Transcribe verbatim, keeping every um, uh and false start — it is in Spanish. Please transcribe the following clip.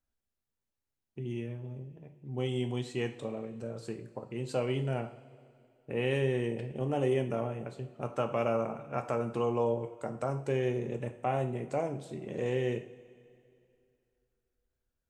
Y eh, muy, muy cierto, la verdad, sí. Joaquín Sabina eh, es una leyenda, vaya, sí. Hasta para, hasta dentro de los cantantes en España y tal, sí. eh,